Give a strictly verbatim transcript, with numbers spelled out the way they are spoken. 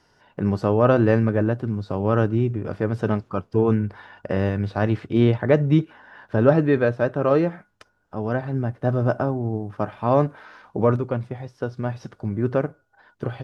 المصورة اللي هي المجلات المصورة دي بيبقى فيها مثلا كرتون، آه مش عارف ايه حاجات دي. فالواحد بيبقى ساعتها رايح، هو رايح المكتبة بقى وفرحان. وبرضه كان في حصة اسمها حصة كمبيوتر، تروح